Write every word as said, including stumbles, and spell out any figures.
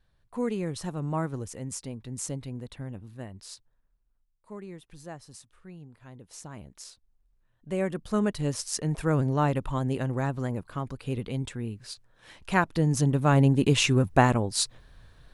Courtiers have a marvelous instinct in scenting the turn of events. Courtiers possess a supreme kind of science. They are diplomatists in throwing light upon the unraveling of complicated intrigues, captains in divining the issue of battles,